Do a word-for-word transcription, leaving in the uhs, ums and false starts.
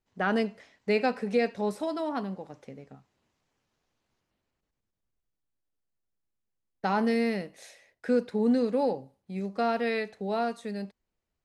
나는 내가 그게 더 선호하는 것 같아, 내가. 나는 그 돈으로 육아를 도와주는